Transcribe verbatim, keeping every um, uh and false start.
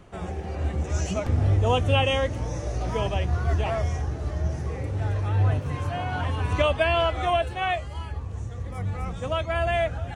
Good luck tonight, Eric. Let's go, buddy. Good job. Let's go, Bell. Have a good one tonight. Good luck, Riley.